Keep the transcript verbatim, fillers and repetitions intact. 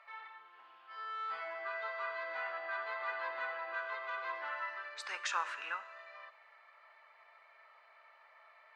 Στο εξώφυλλο